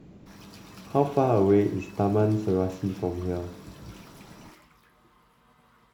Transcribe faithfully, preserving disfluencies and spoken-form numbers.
how far away is Taman Serasi from here